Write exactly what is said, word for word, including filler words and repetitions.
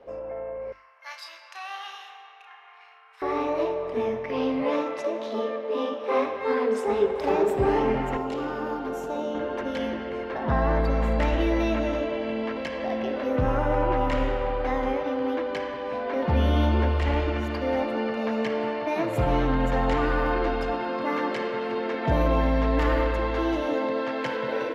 Violet, blue, green, red to keep me at arm's length. There's things I wanna say to you, but I'll just let you live. Like if you want me without hurting me, you'll be the first to ever did. There's things I wanna talk about, but better not to give.